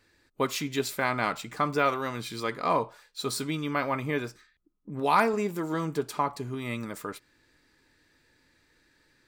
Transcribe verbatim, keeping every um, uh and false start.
what she just found out. She comes out of the room and she's like, oh, so Sabine, you might want to hear this. Why leave the room to talk to Huyang in the first place?